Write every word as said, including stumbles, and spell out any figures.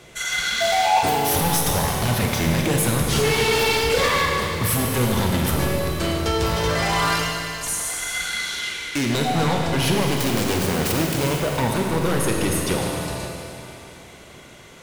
France trois avec les magasins vous donne rendez-vous. Et maintenant, jouons avec les magasins Louis Club en répondant à cette question.